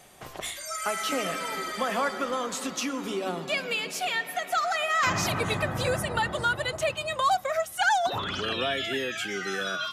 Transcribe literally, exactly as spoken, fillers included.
I can't. My heart belongs to Juvia. Give me a chance. That's all I ask. She could be confusing my beloved and taking him all for herself. We're right here, Juvia.